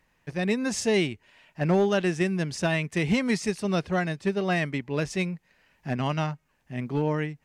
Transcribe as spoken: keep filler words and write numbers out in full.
and in the sea, and all that is in them, saying, To him who sits on the throne and to the Lamb be blessing and honour and glory